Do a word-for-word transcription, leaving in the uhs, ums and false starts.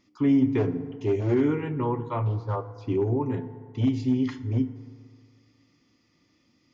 Mitgliedern gehören Organisationen, die sich mit